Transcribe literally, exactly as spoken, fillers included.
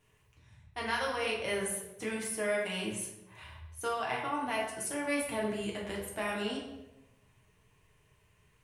Another way is through surveys. So I found that surveys can be a bit spammy.